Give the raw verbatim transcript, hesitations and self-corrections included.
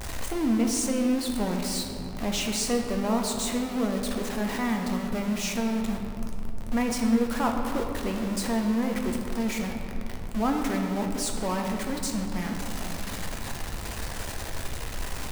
Tim missed Celia's voice as she said the last two words with her hand on Ben's shoulder, made him look up quickly and turn red with pleasure, wondering what the squire had written about.